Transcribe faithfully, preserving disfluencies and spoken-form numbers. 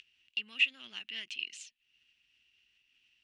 Emotional liabilities.